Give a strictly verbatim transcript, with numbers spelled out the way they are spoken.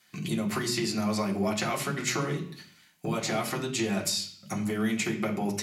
you know, preseason, I was like, watch out for Detroit, watch out for the Jets. I'm very intrigued by both